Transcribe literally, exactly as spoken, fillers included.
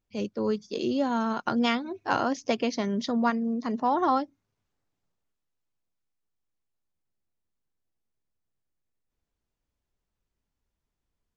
Thì tôi chỉ ờ, ở ngắn ở staycation xung quanh thành phố thôi.